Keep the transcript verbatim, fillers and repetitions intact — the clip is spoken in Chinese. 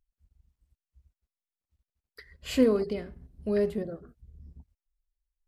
是有一点，我也觉得。